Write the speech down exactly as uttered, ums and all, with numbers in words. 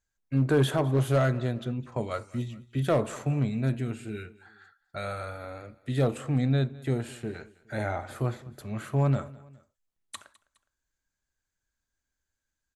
嗯，对，差不多是案件侦破吧。比比较出名的就是，呃，比较出名的就是，哎呀，说怎么说呢？